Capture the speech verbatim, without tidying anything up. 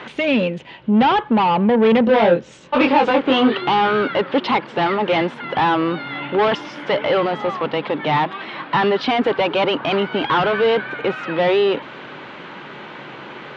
Vaccines, not mom Marina blows. Because I think um, it protects them against um, worse illnesses what they could get, and the chance that they're getting anything out of it is very